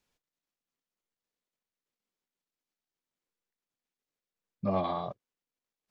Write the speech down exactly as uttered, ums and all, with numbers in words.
まあ、